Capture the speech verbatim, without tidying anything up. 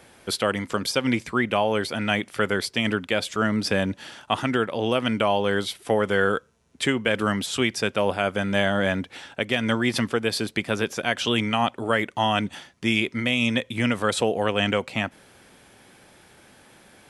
starting from seventy-three dollars a night for their standard guest rooms and one hundred eleven dollars for their two-bedroom suites that they'll have in there. And again, the reason for this is because it's actually not right on the main Universal Orlando campus.